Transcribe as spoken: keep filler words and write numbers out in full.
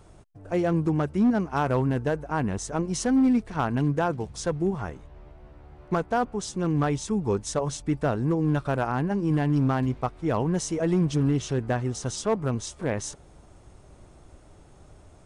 ay ang dumating ang araw na dadanas ang isang nilikha ng dagok sa buhay. Matapos ngang may sugod sa ospital noong nakaraan ang ina ni Manny Pacquiao na si Aling Junisha dahil sa sobrang stress,